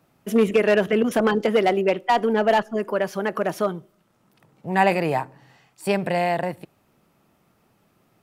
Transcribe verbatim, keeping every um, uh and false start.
Mis guerreros de luz, amantes de la libertad, un abrazo de corazón a corazón. Una alegría siempre recibir.